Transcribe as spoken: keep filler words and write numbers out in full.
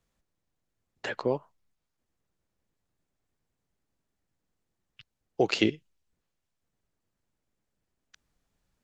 D'accord. Ok.